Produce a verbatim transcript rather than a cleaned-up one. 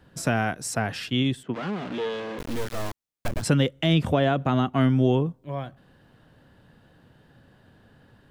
Ça, ça a chié souvent. Le, le genre, la personne est incroyable pendant un mois. Ouais.